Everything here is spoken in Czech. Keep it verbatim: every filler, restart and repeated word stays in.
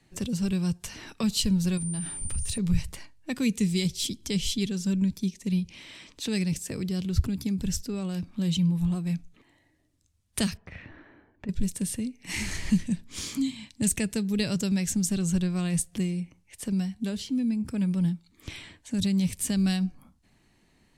rozhodovat, o čem zrovna potřebujete. Takový ty větší, těžší rozhodnutí, který člověk nechce udělat lusknutím prstu, ale leží mu v hlavě. Tak, tipli jste si? Dneska to bude o tom, jak jsem se rozhodovala, jestli chceme další miminko nebo ne. Samozřejmě chceme